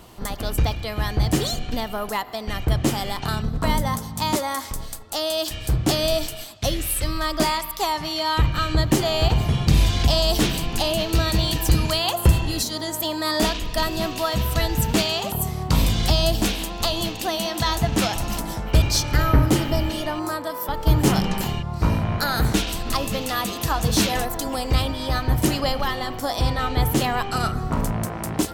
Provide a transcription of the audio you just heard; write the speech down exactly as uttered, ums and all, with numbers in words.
Michael Spector on the beat, never rapping a cappella. Umbrella, Ella, eh, eh. Ace in my glass, caviar on the plate. Eh, eh, money to waste. You should've seen the look on your boyfriend's face. Eh, ain't playing by the book. Bitch, I don't even need a motherfucking hook. Uh, I've been naughty, call the sheriff. Doing ninety on the freeway while I'm putting on mascara, uh